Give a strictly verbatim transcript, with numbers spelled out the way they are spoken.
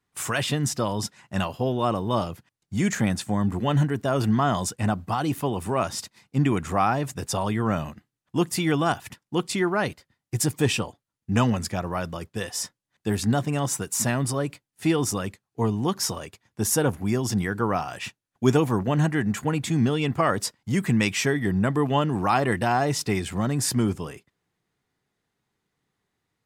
Fresh installs and a whole lot of love, you transformed one hundred thousand miles and a body full of rust into a drive that's all your own. Look to your left. Look to your right. It's official. No one's got a ride like this. There's nothing else that sounds like, feels like, or looks like the set of wheels in your garage. With over one hundred twenty-two million parts, you can make sure your number one ride or die stays running smoothly.